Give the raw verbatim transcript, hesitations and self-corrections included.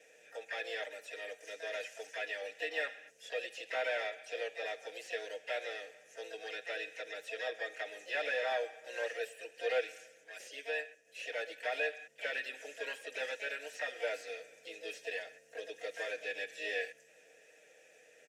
Compania Națională Hunedoara și Compania Oltenia, solicitarea celor de la Comisia Europeană, Fondul Monetar Internațional, Banca Mondială, erau unor restructurări masive și radicale, care din punctul nostru de vedere nu salvează industria producătoare de energie